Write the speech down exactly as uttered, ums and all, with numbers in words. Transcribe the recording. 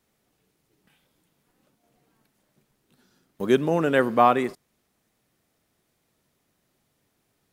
Well, good morning, everybody.